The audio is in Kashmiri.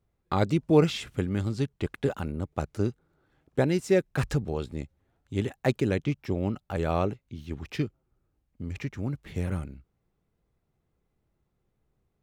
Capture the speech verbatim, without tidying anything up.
آدی پورش فلمہ ہٕنٛزٕ ٹکٹہٕ اننہٕ پتہٕ پینے ژےٚ کتھٕ بوزنہِ ییٚلہ اکہ لٹہ چون عیال یہ وٕچھ۔ مےٚ چھ چون پھیران۔